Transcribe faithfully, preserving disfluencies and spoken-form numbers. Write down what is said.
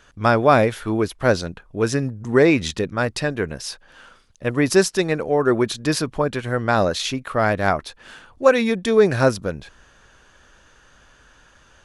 My wife, who was present, was enraged at my tenderness, and resisting an order which disappointed her malice, she cried out, "What are you doing, husband?"